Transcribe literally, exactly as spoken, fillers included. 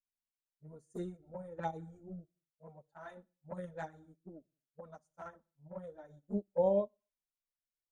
You will say, mwen rayi ou. One more time, mwen rayi ou. One last time, mwen rayi ou. Or,